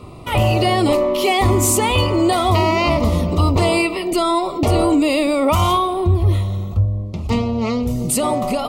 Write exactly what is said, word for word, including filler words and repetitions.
And I can't say no, but baby, don't do me wrong. Don't go.